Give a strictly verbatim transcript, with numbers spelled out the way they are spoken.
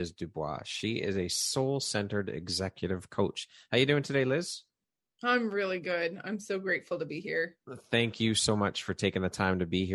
Liz Dubois. She is a soul-centered executive coach. How you doing today, Liz? I'm really good. I'm so grateful to be here. Thank you so much for taking the time to be here.